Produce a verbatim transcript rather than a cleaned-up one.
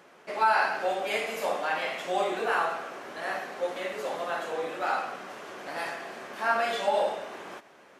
ว่าโปรเกรสที่ส่งมาเนี่ยโชว์อยู่หรือเปล่านะฮะโปรเกรสที่ส่งเข้ามาโชว์อยู่หรือเปล่านะฮะถ้าไม่โชว์